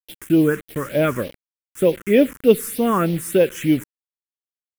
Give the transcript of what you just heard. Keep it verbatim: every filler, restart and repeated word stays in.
to it forever. So if the Son sets you